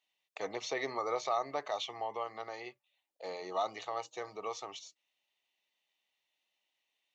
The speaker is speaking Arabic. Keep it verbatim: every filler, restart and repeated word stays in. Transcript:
كان نفسي اجي المدرسة عندك عشان موضوع ان انا ايه، آه، يبقى عندي خمس ايام دراسة مش